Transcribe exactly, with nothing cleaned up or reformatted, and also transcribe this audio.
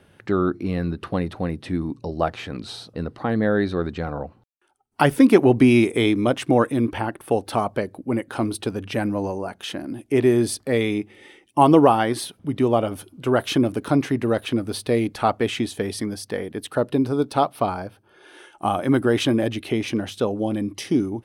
in the twenty twenty-two elections, in the primaries or the general? I think it will be a much more impactful topic when it comes to the general election. It is a on the rise. We do a lot of direction of the country, direction of the state, top issues facing the state. It's crept into the top five. Uh, immigration and education are still one and two.